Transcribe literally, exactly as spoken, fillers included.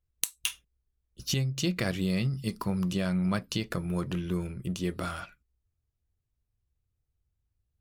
Ceng tye ka ryeny i kom dyang ma tye ka mwodo lum i dye bar.